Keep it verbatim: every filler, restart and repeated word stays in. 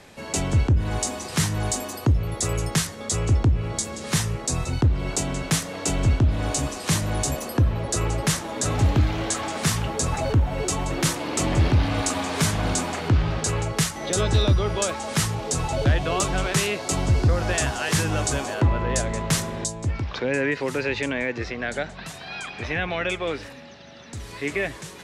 चलो चलो good boy भाई, डॉग हमें नहीं छोड़ते हैं। आई जस्ट लव देम यार, मज़ा ही आ गया। तो अभी फ़ोटो सेशन होएगा जसीना का। जसीना मॉडल पोज, ठीक है।